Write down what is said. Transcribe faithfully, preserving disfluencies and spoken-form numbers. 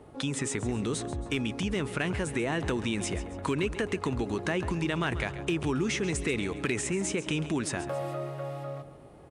quince segundos, emitida en franjas de alta audiencia. Conéctate con Bogotá y Cundinamarca. Evolution Stereo, presencia que impulsa.